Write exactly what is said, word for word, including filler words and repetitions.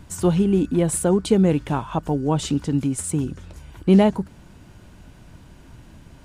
Swahili ya Sauti Amerika hapa Washington D C. Ninayeku